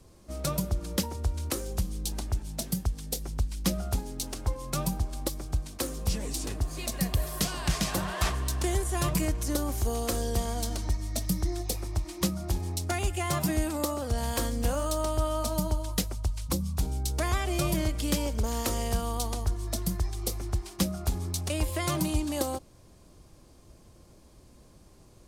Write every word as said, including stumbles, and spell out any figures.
Things I could do for love, break every rule I know, ready to give my all. If I need me